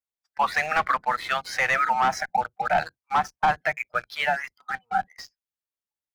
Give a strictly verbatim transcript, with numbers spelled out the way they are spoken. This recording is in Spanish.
poseen una proporción cerebro-masa corporal más alta que cualquiera de estos animales.